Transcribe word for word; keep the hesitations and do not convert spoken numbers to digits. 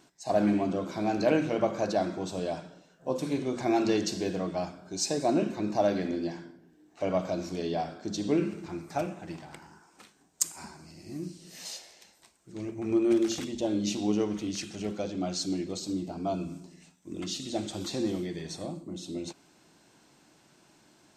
사람이 먼저 강한 자를 결박하지 않고서야 어떻게 그 강한 자의 집에 들어가 그 세간을 강탈하겠느냐. 결박한 후에야 그 집을 강탈하리라. 아멘. 오늘 본문은 십이 장 이십오 절부터 이십구 절까지 말씀을 읽었습니다만 오늘은 십이 장 전체 내용에 대해서 말씀을